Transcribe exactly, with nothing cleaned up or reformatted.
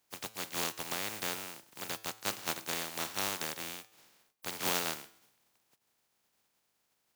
untuk menjual pemain dan mendapatkan harga yang mahal dari penjualan.